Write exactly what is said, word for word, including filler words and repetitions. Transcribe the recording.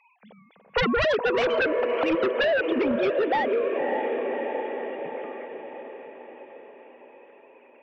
For more information, please refer to the user manual.